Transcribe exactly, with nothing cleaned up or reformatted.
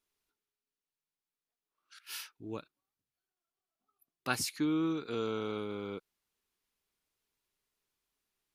Ouais, parce que, heu